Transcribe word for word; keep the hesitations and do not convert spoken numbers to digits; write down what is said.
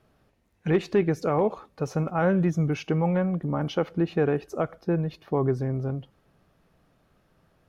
Richtig ist auch, dass in allen diesen Bestimmungen gemeinschaftliche Rechtsakte nicht vorgesehen sind.